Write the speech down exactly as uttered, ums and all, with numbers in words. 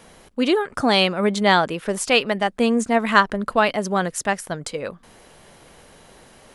We do not claim originality for the statement that things never happen quite as one expects them to.